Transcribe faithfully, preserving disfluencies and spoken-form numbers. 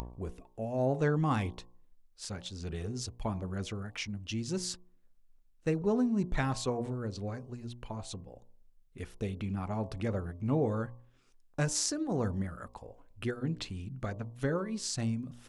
with all their might, such as it is upon the resurrection of Jesus, they willingly pass over as lightly as possible, if they do not altogether ignore a similar miracle guaranteed by the very same